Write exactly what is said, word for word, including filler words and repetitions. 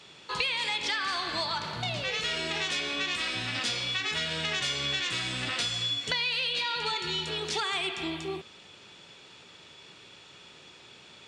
别来找我，没有我你会不？